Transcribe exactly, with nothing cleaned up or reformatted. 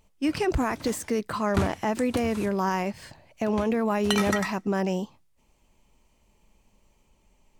You can practice good karma every day of your life and wonder why you never have money.